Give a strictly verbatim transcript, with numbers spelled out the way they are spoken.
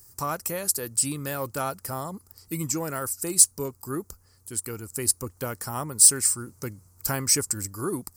podcast at gmail dot com. You can join our Facebook group. Just go to facebook dot com and search for the Time Shifters group.